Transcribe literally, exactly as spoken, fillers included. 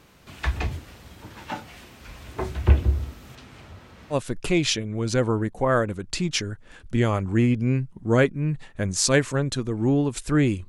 qualification was ever required of a teacher beyond reading, writing, and ciphering to the rule of three.